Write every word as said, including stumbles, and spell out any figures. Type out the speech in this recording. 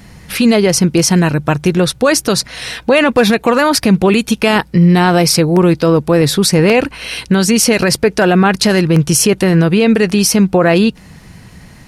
Fina ya se empiezan a repartir los puestos. Bueno, pues recordemos que en política nada es seguro y todo puede suceder. Nos dice respecto a la marcha del veintisiete de noviembre, dicen por ahí